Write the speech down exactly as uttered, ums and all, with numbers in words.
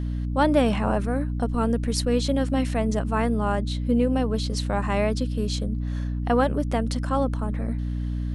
One day, however, upon the persuasion of my friends at Vine Lodge, who knew my wishes for a higher education, I went with them to call upon her.